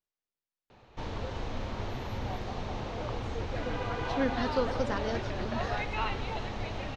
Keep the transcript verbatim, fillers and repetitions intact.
是不是他做复杂的题？